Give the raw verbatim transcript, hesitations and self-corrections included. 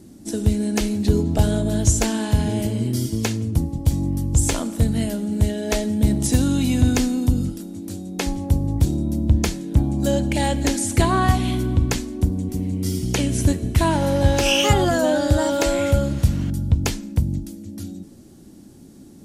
To be an angel by my side, something heavenly led me to you. Look at the sky, it's the color. Hello, love.